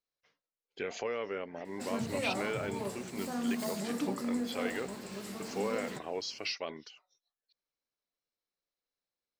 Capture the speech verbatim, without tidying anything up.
Der Feuerwehrmann warf noch schnell einen prüfenden Blick auf die Druckanzeige, bevor er im Haus verschwand.